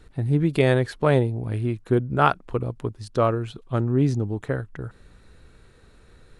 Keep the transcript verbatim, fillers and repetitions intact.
and he began explaining why he could not put up with his daughter's unreasonable character.